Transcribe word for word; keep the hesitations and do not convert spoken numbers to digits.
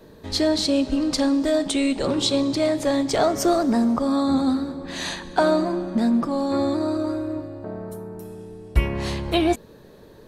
这些平常的举动衔接在叫做难过，哦，难过。